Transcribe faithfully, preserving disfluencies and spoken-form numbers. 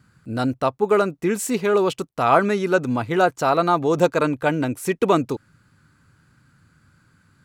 ನನ್ ತಪ್ಪುಗಳನ್ ತಿಳ್ಸಿ ಹೇಳೋವಷ್ಟ್ ತಾಳ್ಮೆ ಇಲ್ಲದ್ ಮಹಿಳಾ ಚಾಲನಾ ಬೋಧಕರನ್ ಕಂಡ್ ನಂಗ್ ಸಿಟ್ ಬಂತು.